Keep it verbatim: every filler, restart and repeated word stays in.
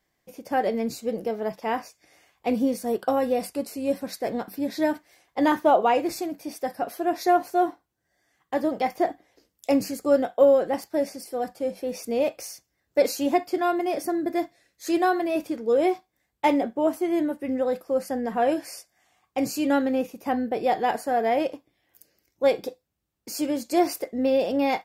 her and then she wouldn't give her a cast. And he's like, oh yes, good for you for sticking up for yourself. And I thought, why does she need to stick up for herself though? I don't get it. And she's going, oh, this place is full of two-faced snakes. But she had to nominate somebody. She nominated Louis, and both of them have been really close in the house. And she nominated him, but yet that's alright. Like, she was just making it